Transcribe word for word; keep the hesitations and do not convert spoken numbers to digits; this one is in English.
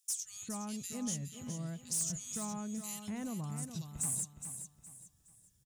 strong image or a strong analog of pulp.